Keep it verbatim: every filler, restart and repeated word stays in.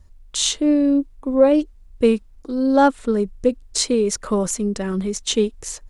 two great big lovely big tears coursing down his cheeks.